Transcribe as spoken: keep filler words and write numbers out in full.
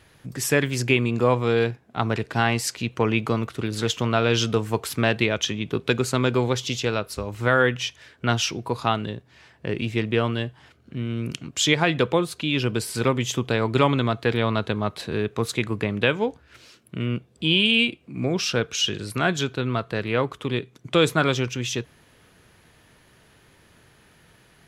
serwis gamingowy amerykański Polygon, który zresztą należy do Vox Media, czyli do tego samego właściciela co Verge, nasz ukochany i wielbiony, przyjechali do Polski, żeby zrobić tutaj ogromny materiał na temat polskiego game devu. I muszę przyznać, że ten materiał, który to jest na razie oczywiście